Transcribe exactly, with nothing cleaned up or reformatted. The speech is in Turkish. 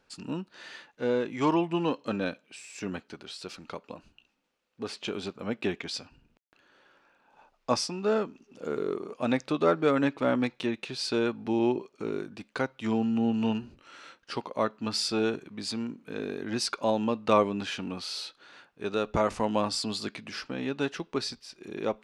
e, yorulduğunu öne sürmektedir Stephen Kaplan. Basitçe özetlemek gerekirse. Aslında e, anekdotal bir örnek vermek gerekirse bu e, dikkat yoğunluğunun çok artması bizim e, risk alma davranışımız ya da performansımızdaki düşme ya da çok basit e, yaptığımız